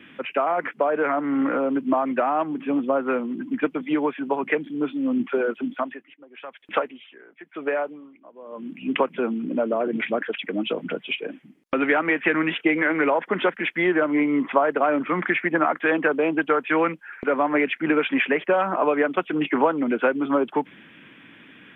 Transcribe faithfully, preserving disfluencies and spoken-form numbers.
stark. Beide haben äh, mit Magen-Darm bzw. mit einem Grippevirus diese Woche kämpfen müssen und äh, haben es jetzt nicht mehr geschafft, zeitig äh, fit zu werden, aber sind trotzdem in der Lage, eine schlagkräftige Mannschaft auf den Platz zu stellen. Also wir haben jetzt ja nun nicht gegen irgendeine Laufkundschaft gespielt, wir haben gegen zwei, drei und fünf gespielt in der aktuellen Tabellensituation. Da waren wir jetzt spielerisch nicht schlechter, aber wir haben trotzdem nicht gewonnen und deshalb müssen wir jetzt gucken,